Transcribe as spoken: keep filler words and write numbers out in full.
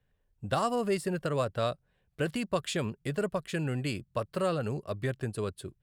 దావా వేసిన తర్వాత, ప్రతీ పక్షం ఇతర పక్షం నుండి పత్రాలను అభ్యర్థించవచ్చు.